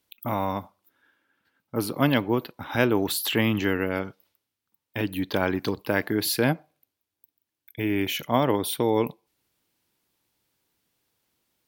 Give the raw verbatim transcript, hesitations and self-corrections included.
A, az anyagot a Hello Stranger-rel együtt állították össze, és arról szól,